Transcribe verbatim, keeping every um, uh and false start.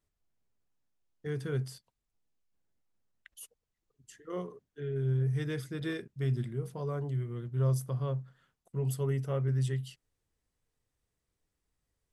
Evet, evet. Açıyor, e, hedefleri belirliyor falan gibi, böyle biraz daha kurumsala hitap edecek.